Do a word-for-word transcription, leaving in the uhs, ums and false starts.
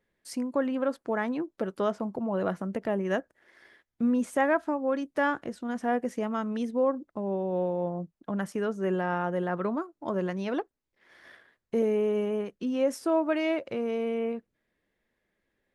cinco libros por año, pero todas son como de bastante calidad. Mi saga favorita es una saga que se llama Mistborn o, o Nacidos de la, de la Bruma o de la Niebla. Eh, y es sobre eh,